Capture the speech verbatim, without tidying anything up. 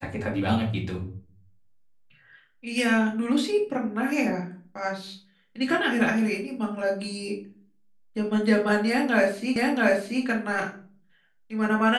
sakit hati banget gitu. Iya, dulu sih pernah ya, pas ini kan akhir-akhir ini emang lagi zaman-zamannya nggak sih, ya nggak sih kena di mana-mana